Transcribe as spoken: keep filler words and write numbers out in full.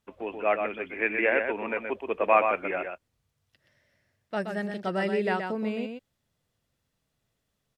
Coast guard ने उसे घेर लिया है तो उन्होंने खुद को तबाह कर दिया। पाकिस्तान के कबायली इलाकों में